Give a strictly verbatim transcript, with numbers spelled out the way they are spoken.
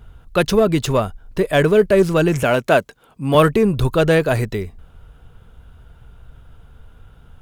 कछवा गिछवा ते ॲडव्हर्टाइजवाले जाळतात, मॉर्टिन धोकादायक आहे ते.